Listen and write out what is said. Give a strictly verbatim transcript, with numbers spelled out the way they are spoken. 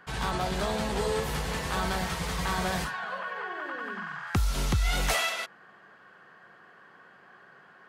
I'm a lone wolf, I'm a, I'm a